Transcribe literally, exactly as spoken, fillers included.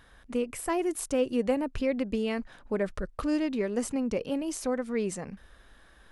The excited state you then appeared to be in would have precluded your listening to any sort of reason.